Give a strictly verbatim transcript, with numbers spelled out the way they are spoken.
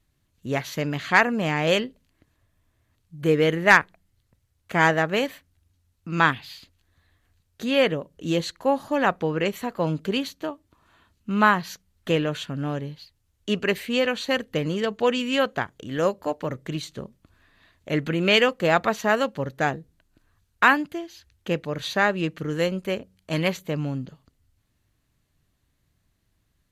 y asemejarme a Él de verdad cada vez más. Quiero y escojo la pobreza con Cristo más que los honores, y prefiero ser tenido por idiota y loco por Cristo, el primero que ha pasado por tal, antes que por sabio y prudente en este mundo.